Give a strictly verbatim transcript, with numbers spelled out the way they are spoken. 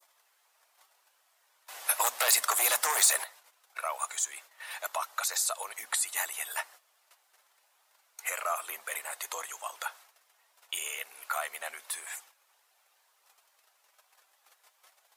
Ottaisitko vielä toisen? Rauha kysyi. Pakkasessa on yksi jäljellä. Herra Lindberg näytti torjuvalta. En kai minä nyt...